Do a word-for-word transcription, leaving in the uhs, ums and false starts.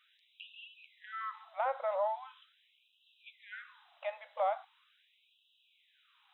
lateral hose can be plugged